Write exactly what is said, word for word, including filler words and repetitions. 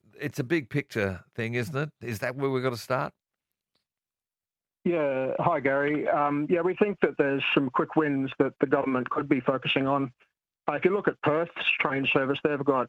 it's a big picture thing, isn't it? Is that where we've got to start? Yeah. Hi, Gary. Um, yeah, we think that there's some quick wins that the government could be focusing on. Uh, if you look at Perth's train service, they've got